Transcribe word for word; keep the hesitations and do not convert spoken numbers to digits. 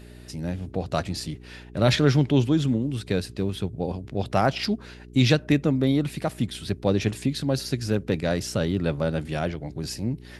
assim, né? O portátil em si. Ela acho que ela juntou os dois mundos, que é você ter o seu portátil e já ter também ele ficar fixo. Você pode deixar ele fixo, mas se você quiser pegar e sair, levar na viagem, alguma coisa assim,